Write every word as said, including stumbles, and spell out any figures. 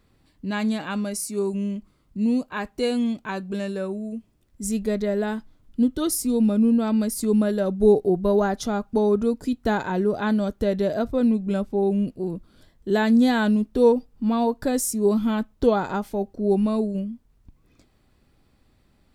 nànye ame siwo ŋu nu ate ŋu agblẽ le wu. Zi geɖe la, nuto siwo me nunɔamesiwo mele bo o be woatsɔ akpɔ wo ɖokui ta alo anɔ te ɖe eƒe nugblẽƒewo ŋu o, la nye nuto mawo ke siwo hã tɔa afɔkuwo me wu.